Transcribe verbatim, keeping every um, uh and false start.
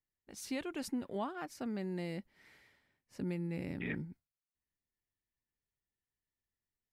Siger du det sådan ordret som en... Øh, som en øh, yeah.